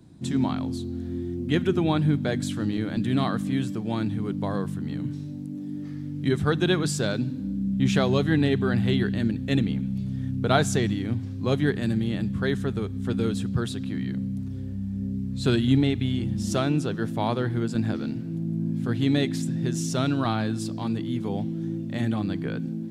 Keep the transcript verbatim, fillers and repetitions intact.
two miles. Give to the one who begs from you, and do not refuse the one who would borrow from you. You have heard that it was said, you shall love your neighbor and hate your enemy. But I say to you, love your enemy and pray for the for those who persecute you, so that you may be sons of your Father who is in heaven. For he makes his sun rise on the evil and on the good,